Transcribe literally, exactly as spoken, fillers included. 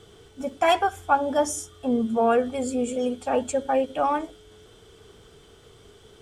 The type of fungus involved is usually Trichophyton.